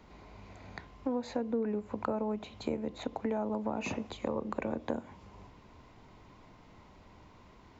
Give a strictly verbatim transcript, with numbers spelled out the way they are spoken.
во саду ли в огороде девица гуляла ваше дело города